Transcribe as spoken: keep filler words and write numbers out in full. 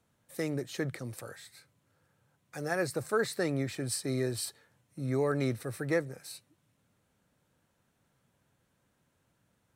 thing that should come first. And that is the first thing you should see is your need for forgiveness.